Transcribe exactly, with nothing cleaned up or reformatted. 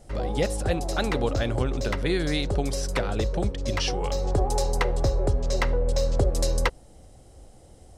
Jetzt ein Angebot einholen unter w w w punkt scali punkt insure.